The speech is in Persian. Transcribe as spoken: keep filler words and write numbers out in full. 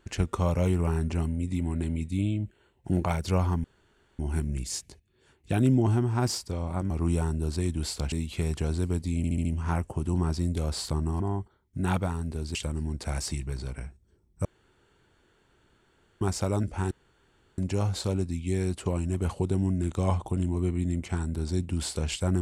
چه کارایی رو انجام میدیم و نمیدیم اونقدر هم مهم نیست. یعنی مهم هست اما روی اندازه دوست داشتنی که اجازه بدیم هر کدوم از این داستانا نه به اندازه داشتنمون تأثیر بذاره. مثلا پنجاه سال دیگه تو آینه به خودمون نگاه کنیم و ببینیم که اندازه دوست داشتن